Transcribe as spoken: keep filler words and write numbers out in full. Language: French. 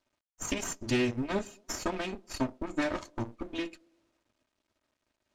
Six des neuf sommets sont ouverts au public.